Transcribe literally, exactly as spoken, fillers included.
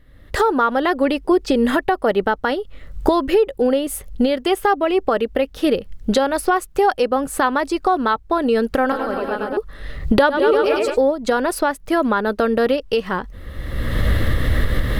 ମାମଲାଗୁଡ଼ିକୁ ଚିହ୍ନଟ କରିବା ପାଇଁ କୋଭିଡ୍ ଉଣେଇଶ ନିର୍ଦ୍ଦେଶାବଳୀ ପରିପ୍ରେକ୍ଷୀରେ ଜନସ୍ୱାସ୍ଥ୍ୟ ଏବଂ ସାମାଜିକ ମାପ ନିୟନ୍ତ୍ରଣ କରିବାକୁ ଡବ୍ଲ୍ୟୁ ଏଚ୍ ଓ ଜନସ୍ୱାସ୍ଥ୍ୟ ମାନଦଣ୍ଡରେ ଏହା